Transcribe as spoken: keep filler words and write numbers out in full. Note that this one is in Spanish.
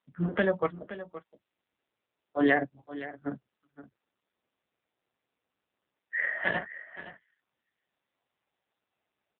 ¿Cómo te lo corto? ¿Te lo corto? O largo, o largo. Ajá.